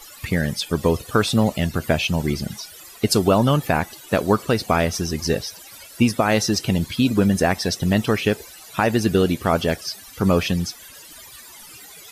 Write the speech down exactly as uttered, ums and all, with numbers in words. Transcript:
appearance for both personal and professional reasons. It's a well-known fact that workplace biases exist. These biases can impede women's access to mentorship, high-visibility projects, promotions,